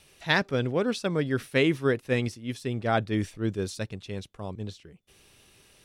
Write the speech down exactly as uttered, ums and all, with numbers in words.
happened, what are some of your favorite things that you've seen God do through the Second Chance Prom ministry?